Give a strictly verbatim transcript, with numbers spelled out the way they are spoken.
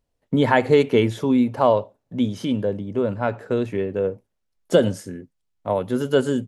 你还可以给出一套理性的理论和科学的证实哦，就是这是